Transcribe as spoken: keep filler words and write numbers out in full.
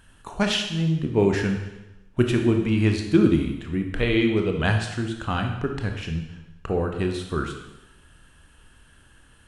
questioning devotion which it would be his duty to repay with a master's kind protection toward his first